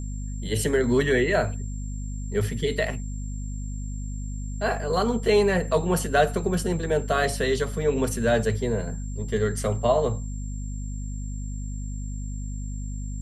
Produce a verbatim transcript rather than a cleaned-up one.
E esse mergulho aí, ó, eu fiquei até. Ah, lá não tem, né? Algumas cidades estão começando a implementar isso aí. Eu já fui em algumas cidades aqui na- no interior de São Paulo.